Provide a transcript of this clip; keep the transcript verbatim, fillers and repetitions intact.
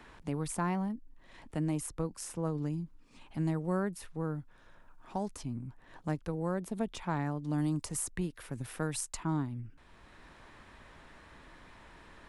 They were silent, then they spoke slowly, and their words were halting, like the words of a child learning to speak for the first time.